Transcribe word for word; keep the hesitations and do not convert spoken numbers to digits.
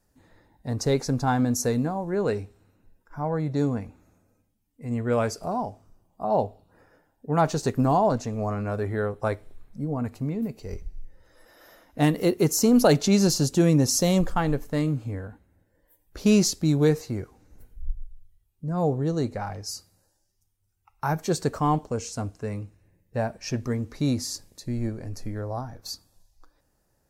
and take some time and say, no, really, how are you doing? And you realize, oh, oh, we're not just acknowledging one another here, like you want to communicate. And it, it seems like Jesus is doing the same kind of thing here. Peace be with you. No, really, guys, I've just accomplished something that should bring peace to you and to your lives.